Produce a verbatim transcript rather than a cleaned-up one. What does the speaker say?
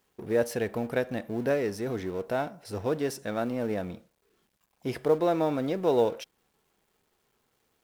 viaceré konkrétne údaje z jeho života v zhode s evanjeliami. Ich problémom nebolo,